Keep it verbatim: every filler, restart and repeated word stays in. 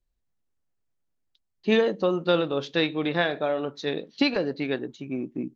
ঠিক আছে, তাহলে তাহলে দশটাই করি। হ্যাঁ, কারণ হচ্ছে, ঠিক আছে ঠিক আছে, ঠিকই তুই